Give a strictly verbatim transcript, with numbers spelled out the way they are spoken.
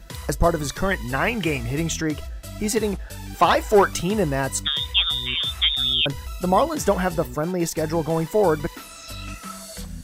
As part of his current nine-game hitting streak, he's hitting five fourteen, and that's... The Marlins don't have the friendliest schedule going forward, but